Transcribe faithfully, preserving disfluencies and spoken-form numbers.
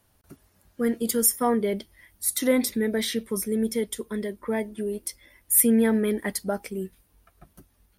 When it was founded, student membership was limited to undergraduate senior men at Berkeley.